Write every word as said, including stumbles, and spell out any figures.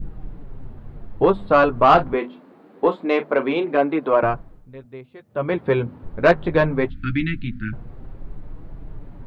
उस साल बाद ਵਿੱਚ ਉਸਨੇ ਪ੍ਰਵੀਨ ਗਾਂਧੀ ਦੁਆਰਾ ਨਿਰਦੇਸ਼ਿਤ ਤਮਿਲ ਫਿਲਮ ਰਤਚਗਨ ਵਿੱਚ ਅਭਿਨੈ ਕੀਤਾ।